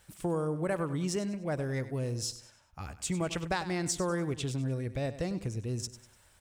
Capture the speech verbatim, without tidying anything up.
for whatever reason, whether it was uh, too much of a Batman story, which isn't really a bad thing because it is